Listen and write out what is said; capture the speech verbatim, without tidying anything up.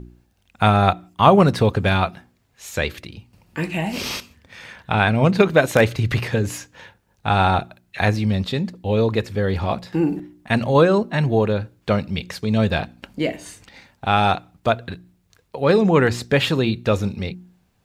Uh, I want to talk about safety. Okay. Uh, and I want to talk about safety because, uh, as you mentioned, oil gets very hot. Mm. And oil and water don't mix. We know that. Yes. Uh, but oil and water especially doesn't mix